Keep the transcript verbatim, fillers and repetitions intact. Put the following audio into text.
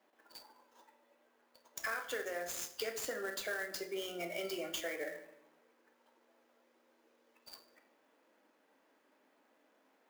After this, Gibson returned to being an Indian trader.